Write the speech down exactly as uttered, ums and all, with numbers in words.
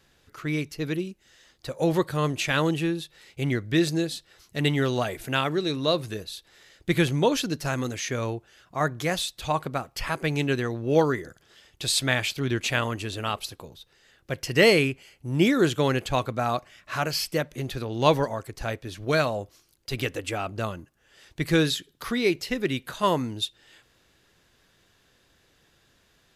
creativity to overcome challenges in your business and in your life. Now, I really love this because most of the time on the show, our guests talk about tapping into their warrior to smash through their challenges and obstacles. But today, Nir is going to talk about how to step into the lover archetype as well to get the job done. Because creativity comes